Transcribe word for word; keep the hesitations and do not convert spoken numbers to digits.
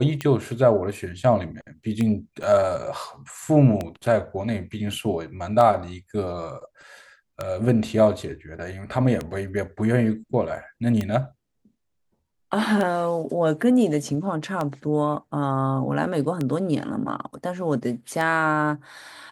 依旧是在我的选项里面，毕竟呃，父母在国内毕竟是我蛮大的一个呃问题要解决的，因为他们也不也不愿意过来。那你呢？啊，我跟你的情况差不多啊，我来美国很多年了嘛，但是我的家